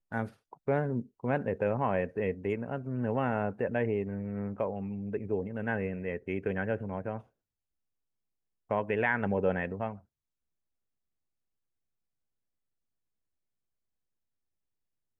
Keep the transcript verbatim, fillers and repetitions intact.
À, quên quên mất để tớ hỏi để tí nữa nếu mà tiện đây thì cậu định rủ những đứa nào thì để tí tớ nhắn cho chúng nó cho. Có cái Lan là một giờ này đúng không?